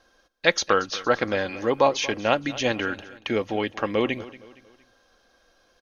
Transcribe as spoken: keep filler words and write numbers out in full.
Experts recommend robots should not be gendered to avoid promoting